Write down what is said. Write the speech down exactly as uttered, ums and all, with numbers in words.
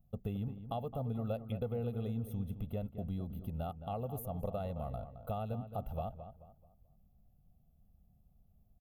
ത്തെയും അവ തമ്മിലുള്ള ഇടവേളകളെയും സൂചിപ്പിക്കാൻ ഉപയോഗിക്കുന്ന അളവ് സമ്പ്രദായമാണ് കാലം അഥവാ